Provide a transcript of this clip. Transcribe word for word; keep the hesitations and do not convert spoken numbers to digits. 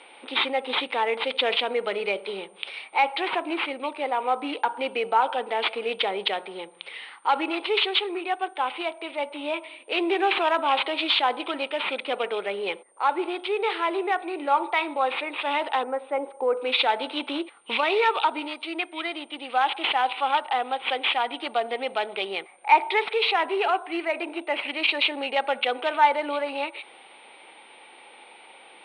किसी न किसी कारण से चर्चा में बनी रहती हैं। एक्ट्रेस अपनी फिल्मों के अलावा भी अपने बेबाक अंदाज के लिए जानी जाती हैं। अभिनेत्री सोशल मीडिया पर काफी एक्टिव रहती है। इन दिनों स्वरा भास्कर की शादी को लेकर सुर्खियां बटोर रही हैं। अभिनेत्री ने हाल ही में अपनी long time boyfriend Fahad Ahmad संग कोर्ट में शादी की थी। वहीं अब अभिनेत्री ने पूरे रीति रिवाज के साथ फहद अहमद संग शादी के बंधन में बंध गई हैं। एक्ट्रेस की शादी और प्री वेडिंग की तस्वीरें सोशल मीडिया पर जमकर वायरल हो रही हैं।